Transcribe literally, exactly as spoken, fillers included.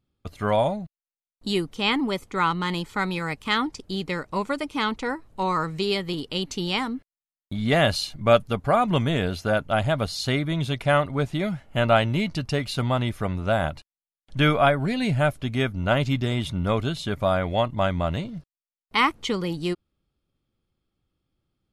Withdrawal? You can withdraw money from your account either over the counter or via the A T M. Yes, but the problem is that I have a savings account with you, and I need to take some money from that. Do I really have to give ninety days notice if I want my money? Actually, you